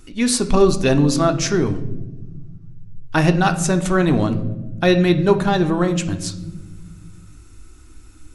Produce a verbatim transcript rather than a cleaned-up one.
You supposed, then, was not true. I had not sent for anyone. I had made no kind of arrangements.